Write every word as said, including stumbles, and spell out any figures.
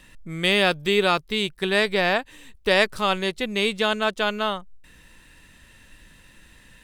में अद्धी राती इक्कले गै तैह्‌खान्ने च नेईं जाना चाह्न्नां।